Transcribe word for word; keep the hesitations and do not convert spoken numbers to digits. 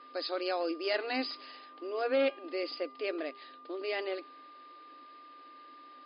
Pues Soria, hoy viernes nueve de septiembre, un día en el